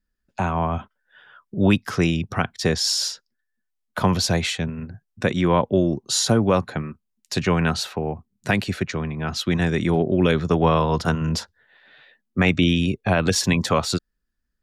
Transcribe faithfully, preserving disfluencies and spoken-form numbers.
our weekly practice conversation that you are all so welcome to join us for. Thank you for joining us. We know that you're all over the world and maybe uh, listening to us as